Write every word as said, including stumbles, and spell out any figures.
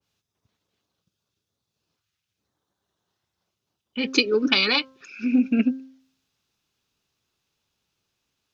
Ê, chị cũng thế đấy.